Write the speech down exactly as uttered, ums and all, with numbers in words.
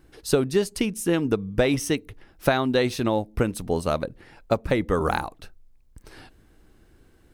So just teach them the basic foundational principles of it. A paper route.